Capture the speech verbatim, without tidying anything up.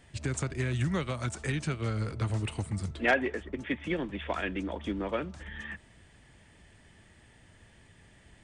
Derzeit eher Jüngere als Ältere davon betroffen sind. Ja, es infizieren sich vor allen Dingen auch Jüngere.